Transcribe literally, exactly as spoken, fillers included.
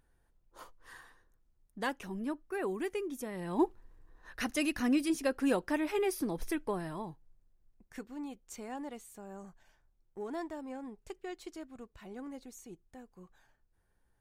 나 경력 꽤 오래된 기자예요. 갑자기 강유진 씨가 그 역할을 해낼 순 없을 거예요. 그분이 제안을 했어요. 원한다면 특별 취재부로 발령 내줄 수 있다고.